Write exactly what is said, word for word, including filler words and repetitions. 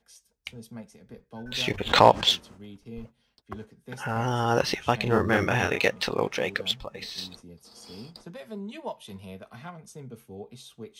So this makes it a bit bolder. Stupid cops. To read here. If you look at this, ah, let's see if I can remember how to get to Lord Jacob's place. Easier to see. So a bit of a new option here that I haven't seen before is switch